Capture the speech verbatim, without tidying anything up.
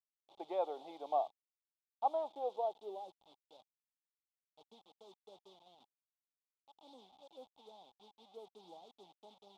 together and heat them up. How many feels like your life is stuff? When people say stuff in life, I mean, let's be honest. We, we go through life and some things